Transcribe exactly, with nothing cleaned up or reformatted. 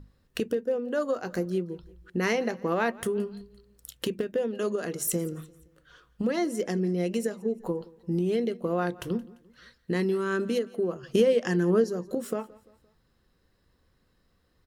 Kipepeo mdogo akajibu, naenda kwa watu. Kipepeo mdogo alisema, mwezi ameniagiza huko niende kwa watu na niwaambie kuwa yeye ana uwezo wa kufa.